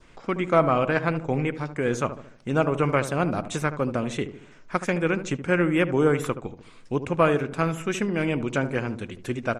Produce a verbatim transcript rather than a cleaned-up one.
쿠리가 마을의 한 공립학교에서 이날 오전 발생한 납치 사건 당시 학생들은 집회를 위해 모여 있었고 오토바이를 탄 수십 명의 무장괴한들이 들이닥쳐